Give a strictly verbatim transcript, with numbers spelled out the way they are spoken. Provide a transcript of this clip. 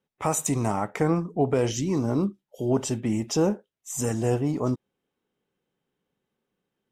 Pastinaken, Auberginen, rote Beete, Sellerie und